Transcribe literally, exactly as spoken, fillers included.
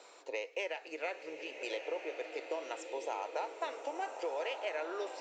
Era irraggiungibile proprio perché donna sposata, tanto maggiore era lo